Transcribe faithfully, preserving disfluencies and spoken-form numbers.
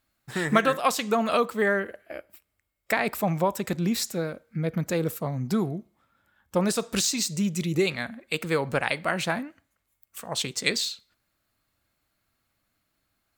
Maar dat als ik dan ook weer uh, kijk van wat ik het liefste met mijn telefoon doe, dan is dat precies die drie dingen. Ik wil bereikbaar zijn, voor als er iets is.